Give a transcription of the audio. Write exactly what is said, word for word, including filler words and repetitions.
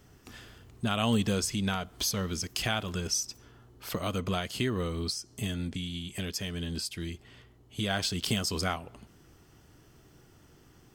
Not only does he not serve as a catalyst for other black heroes in the entertainment industry, he actually cancels out.